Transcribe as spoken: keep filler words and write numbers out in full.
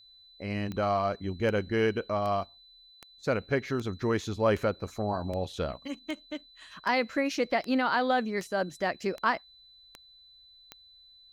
and uh, you'll get a good uh, set of pictures of Joyce's life at the farm also. I appreciate that. You know, I love your Substack too. I